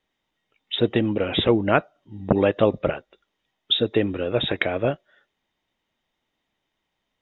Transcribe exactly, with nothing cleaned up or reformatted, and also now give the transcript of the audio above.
Setembre assaonat, bolet al prat; setembre de secada,